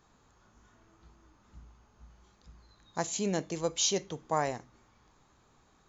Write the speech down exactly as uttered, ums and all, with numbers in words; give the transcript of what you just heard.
афина ты вообще тупая